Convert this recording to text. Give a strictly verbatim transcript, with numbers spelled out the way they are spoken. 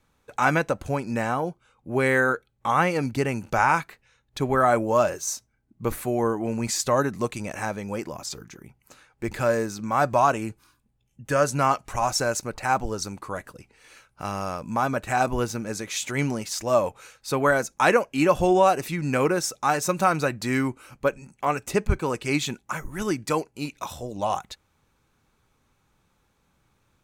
I'm at the point now where I am getting back to where I was before when we started looking at having weight loss surgery, because my body does not process metabolism correctly. Uh, my metabolism is extremely slow. So whereas I don't eat a whole lot, if you notice, I sometimes I do, but on a typical occasion, I really don't eat a whole lot.